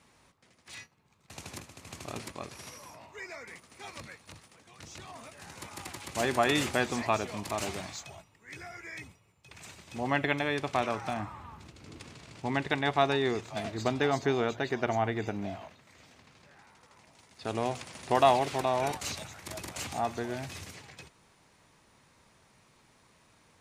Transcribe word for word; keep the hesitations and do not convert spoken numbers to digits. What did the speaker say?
बस बस भाई भाई भाई तुम सारे तुम सारे गए। मूवमेंट करने का ये तो फ़ायदा होता है, मूवमेंट करने का फ़ायदा ये होता है कि बंदे कंफ्यूज हो जाता है किधर मारे किधर नहीं। चलो थोड़ा और थोड़ा और आप भी गए।